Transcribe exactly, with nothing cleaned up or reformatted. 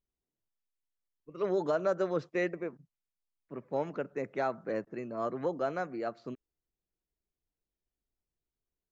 मतलब वो गाना जब वो स्टेज पे परफॉर्म करते हैं क्या बेहतरीन, और वो गाना भी आप सुन।